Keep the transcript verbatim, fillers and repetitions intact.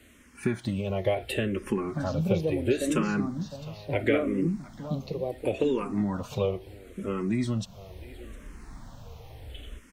fifty, and I got ten to float out of fifty. This time, I've gotten a whole lot more to float. Um, these ones